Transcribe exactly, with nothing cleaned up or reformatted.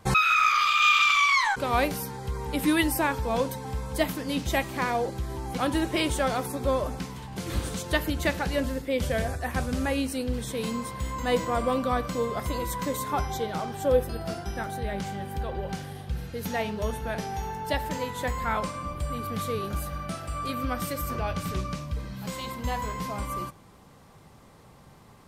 Guys, if you're in Southwold, definitely check out the Under the Pier show. I forgot. Definitely check out the Under the Pier show. They have amazing machines made by one guy called, I think it's Chris Hutchin. I'm sorry for the pronunciation, I forgot what his name was, but definitely check out these machines. Even my sister likes them, and she's never excited.